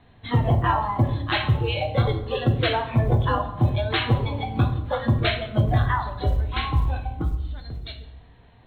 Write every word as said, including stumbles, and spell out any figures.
Had it out. I swear that it's till until I heard it out. And listening and monkey till it's breaking, but not out.